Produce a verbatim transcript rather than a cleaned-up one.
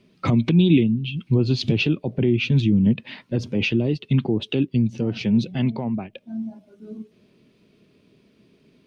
Company Linge was a special operations unit that specialized in coastal insertions and combat.